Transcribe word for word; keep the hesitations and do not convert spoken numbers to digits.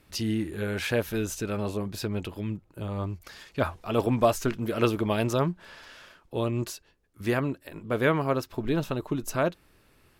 Chef ist, der dann auch so ein bisschen mit rum, ähm, ja, alle rumbastelt und wir alle so gemeinsam. Und wir haben, bei Werbemachbar das Problem, das war eine coole Zeit,